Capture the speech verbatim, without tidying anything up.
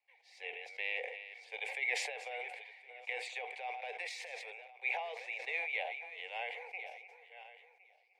So the figure seven gets the job done, but this seven we hardly knew yet, you know.